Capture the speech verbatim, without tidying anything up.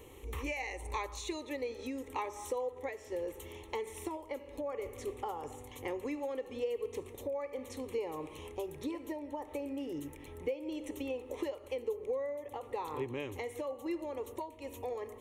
Yes, our children and youth are so precious and so important to us, and we want to be able to pour into them and give them what they need. They need to be equipped in the Word of God. Amen. And so we want to focus on